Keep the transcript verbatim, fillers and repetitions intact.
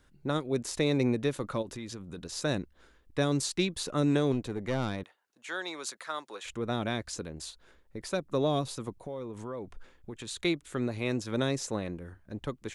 Notwithstanding the difficulties of the descent, down steeps unknown to the guide, the journey was accomplished without accidents, except the loss of a coil of rope, which escaped from the hands of an Icelander and took the